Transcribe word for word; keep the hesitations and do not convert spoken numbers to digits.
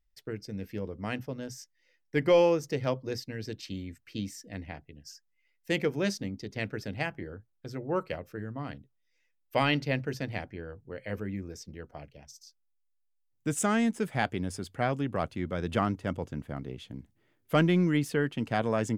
experts in the field of mindfulness. The goal is to help listeners achieve peace and happiness. Think of listening to ten percent Happier as a workout for your mind. Find ten percent Happier wherever you listen to your podcasts. The Science of Happiness is proudly brought to you by the John Templeton Foundation, funding research and catalyzing